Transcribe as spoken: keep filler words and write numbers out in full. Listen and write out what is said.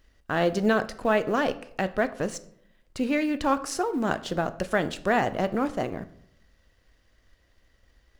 I did not quite like, at breakfast, to hear you talk so much about the French bread at Northanger.